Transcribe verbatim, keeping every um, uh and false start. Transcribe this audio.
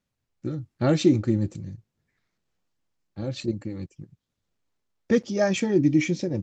Değil mi? Her şeyin kıymetini. Her şeyin kıymetini. Peki yani şöyle bir düşünsene.